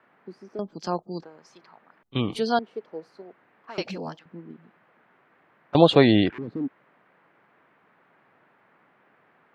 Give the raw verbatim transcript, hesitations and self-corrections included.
不是政府照顾的系统嘛，嗯，就算去投诉，他也可以完全不理你。那么所以，